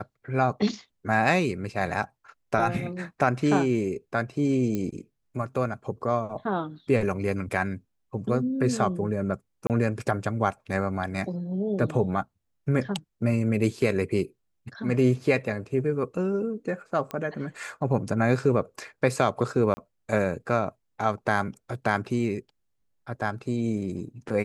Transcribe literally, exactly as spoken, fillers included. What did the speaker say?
ลอกไม่ไม่ใช่แล้วตออ๋อนตอนที่ค่ะตอนที่มอต้นอ่ะผมก็เปค่ะลี่ยนโรงเรียนเหมือนกันผมอืก็ไปสอบโรงเรียนมแบบโรงเรียนประจำจังหวัดอะไรประมาณเนี้ยโอ้แต่ผมอ่ะไม่ค่ะไม่ไม่ได้เครียดเลยพี่ไม่ได้ค่ะเครียดอย่างที่พี่แบบเออจะสอบเขาได้ทำไมของผมตอนนั้นก็คือแบบไปสอบก็คือแบบเออก็เอาตามเอาตามที่เอาตามที่ตัวเอ